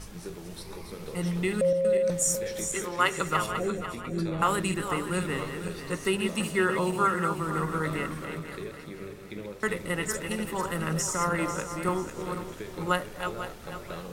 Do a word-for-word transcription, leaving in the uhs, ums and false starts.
And nuisance in light of the whole reality that they live in, that they need to hear over and over and over again. And it's painful, and I'm sorry, but don't let